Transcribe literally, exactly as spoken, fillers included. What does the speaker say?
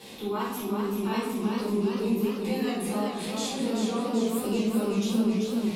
Sytuacja,